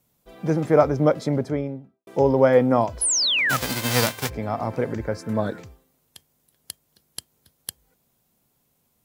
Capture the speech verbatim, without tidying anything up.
It doesn't feel like there's much in between all the way and not. I don't think you can hear that clicking. I'll, I'll put it really close to the mic.